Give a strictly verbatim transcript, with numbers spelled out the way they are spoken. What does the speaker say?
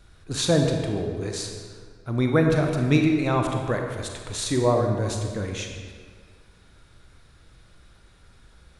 the centre to all this, and we went out immediately after breakfast to pursue our investigation.